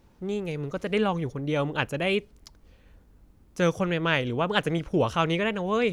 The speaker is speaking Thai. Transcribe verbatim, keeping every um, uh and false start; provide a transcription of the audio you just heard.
นี่ไงมึงก็จะได้ลองอยู่คนเดียวมึงอาจจะได้เจอคนใหม่ๆหรือว่ามึงอาจจะมีผัวคราวนี้ก็ได้นะเว้ย